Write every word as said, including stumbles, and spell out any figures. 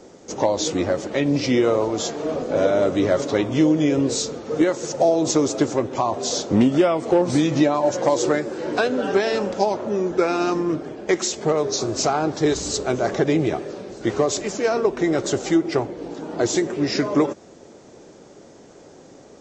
Of course, we have N G Os, uh, we have trade unions, we have all those different parts. Media, of course. Media, of course, very, and very important um, experts and scientists and academia. Because if we are looking at the future, I think we should look